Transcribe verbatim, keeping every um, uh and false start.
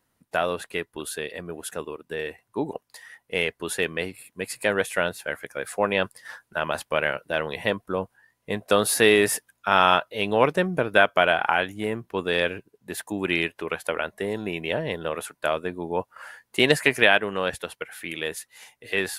dados que puse en mi buscador de Google. Eh, puse Me- Mexican Restaurants, Fairfield, California, nada más para dar un ejemplo. Entonces, uh, en orden, ¿verdad? Para alguien poder descubrir tu restaurante en línea en los resultados de Google, tienes que crear uno de estos perfiles. Es